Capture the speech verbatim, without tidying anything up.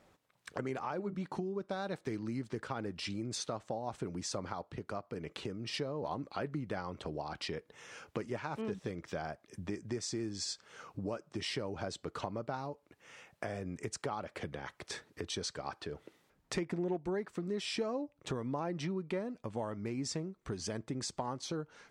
I mean, I would be cool with that if they leave the kind of Gene stuff off and we somehow pick up in a Kim show. I'm, I'd be down to watch it. But you have mm. to think that th- this is what the show has become about, and it's got to connect. It's just got to. Taking a little break from this show to remind you again of our amazing presenting sponsor,